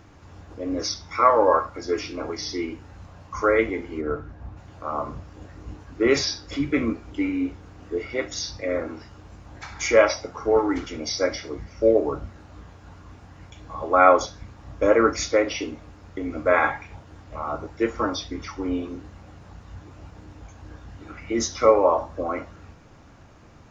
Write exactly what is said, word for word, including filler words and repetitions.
in this power arc position that we see Craig in here, um, this keeping the the hips and chest, the core region essentially forward, allows better extension in the back. Uh, the difference between you know, his toe off point